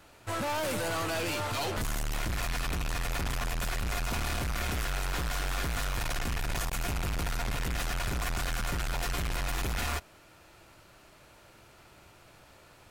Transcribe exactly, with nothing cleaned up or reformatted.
Hey. That on that beat. Nope.